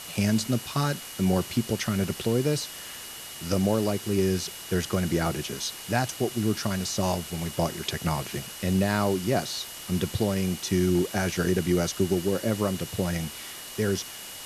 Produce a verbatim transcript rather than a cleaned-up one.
hands in the pot, the more people trying to deploy this, the more likely is there's going to be outages. That's what we were trying to solve when we bought your technology. And now, yes, I'm deploying to Azure, A W S, Google, wherever I'm deploying. There's